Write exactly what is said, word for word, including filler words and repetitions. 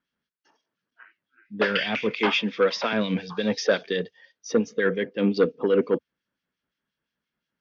Their application for asylum has been accepted since they're victims of political